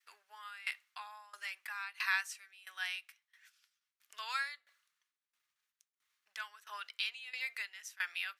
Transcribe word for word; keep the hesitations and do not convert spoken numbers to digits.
want all that God has for me. Like, Lord, don't withhold any of your goodness from me,